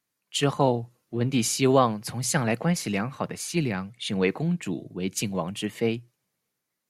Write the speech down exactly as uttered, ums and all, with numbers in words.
之后，文帝希望从向来关系良好的西凉寻为公主为晋王之妃。